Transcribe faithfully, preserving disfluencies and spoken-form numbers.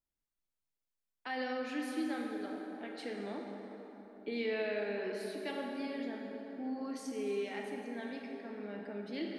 Alors, je suis à Milan actuellement et euh, super ville, j'aime beaucoup, c'est assez dynamique comme, comme ville.